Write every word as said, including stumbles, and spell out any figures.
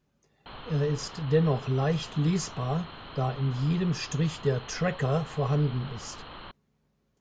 Er ist dennoch leicht lesbar, da in jedem Strich der Tracker vorhanden ist.